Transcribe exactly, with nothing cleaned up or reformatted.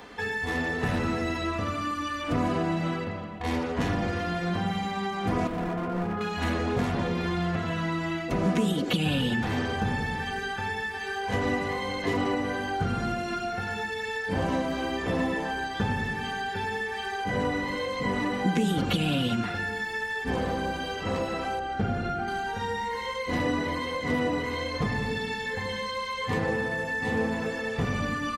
The game. The game.